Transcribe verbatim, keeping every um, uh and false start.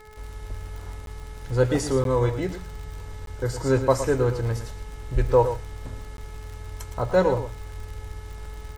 Записываю новый бит, так сказать, последовательность битов от Erlo.